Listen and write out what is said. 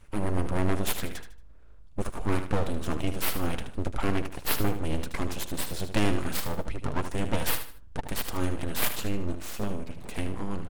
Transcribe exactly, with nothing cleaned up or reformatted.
I remember another street, with quiet buildings on either side, and the panic that smote me into consciousness as again I saw the people with their best, but this time in a stream that flowed and came on.